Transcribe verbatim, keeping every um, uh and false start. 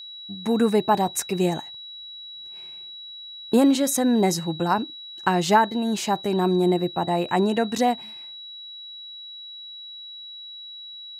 budu vypadat skvěle. Jenže jsem nezhubla a žádný šaty na mě nevypadají ani dobře,